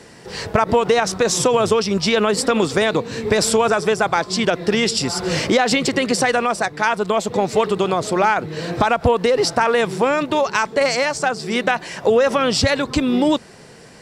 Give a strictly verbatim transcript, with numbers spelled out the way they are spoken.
Para poder as pessoas, hoje em dia, nós estamos vendo pessoas às vezes abatidas, tristes. E a gente tem que sair da nossa casa, do nosso conforto, do nosso lar, para poder estar levando até essas vidas o evangelho que muda.